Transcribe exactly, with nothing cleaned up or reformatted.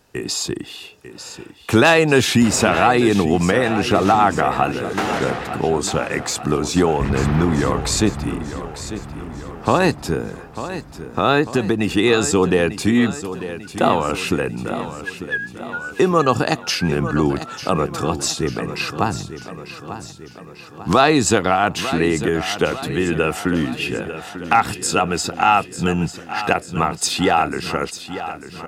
Kleine Schießerei in rumänischer Lagerhalle statt großer Explosion in New York City. Heute, heute bin ich eher so der Typ Dauerschlender. Immer noch Action im Blut, aber trotzdem entspannt. Weise Ratschläge statt wilder Flüche. Achtsames Atmen statt martialischer